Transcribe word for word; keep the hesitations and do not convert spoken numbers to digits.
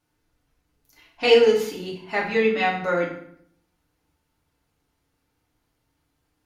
Hey Lucy, have you remembered